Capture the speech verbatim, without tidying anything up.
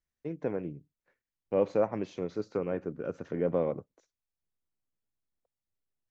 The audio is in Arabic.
اتنين وتمانين. فهو بصراحة مش مانشستر يونايتد، للأسف إجابة غلط.